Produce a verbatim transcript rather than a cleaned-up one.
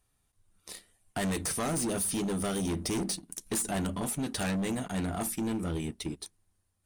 Eine quasi-affine Varietät ist eine offene Teilmenge einer affinen Varietät.